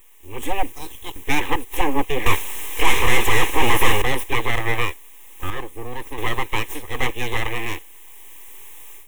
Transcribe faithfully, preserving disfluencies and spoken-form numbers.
मुझे आपकी बेहद जरूरत है क्या हमारे जगत को नजरअंदाज किया जा रहा है और जरूरत से ज्यादा टैक्सेस अदा किए जा रहे हैं।